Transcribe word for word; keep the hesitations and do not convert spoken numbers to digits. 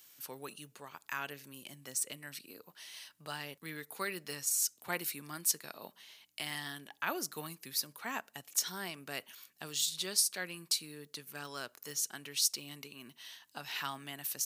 for what you brought out of me in this interview. But we recorded this quite a few months ago, and I was going through some crap at the time, but I was just starting to develop this understanding of how manifestation